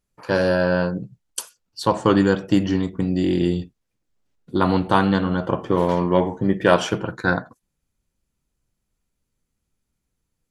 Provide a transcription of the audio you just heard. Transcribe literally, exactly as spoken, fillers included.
che soffro di vertigini, quindi la montagna non è proprio un luogo che mi piace perché